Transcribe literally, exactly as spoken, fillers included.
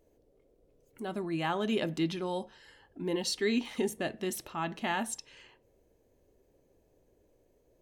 Now, the reality of digital ministry is that this podcast